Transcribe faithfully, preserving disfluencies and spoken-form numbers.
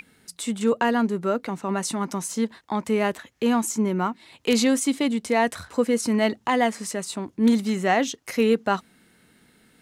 Studio Alain Debock en formation intensive en théâtre et en cinéma. Et j'ai aussi fait du théâtre professionnel à l'association Mille Visages, créée par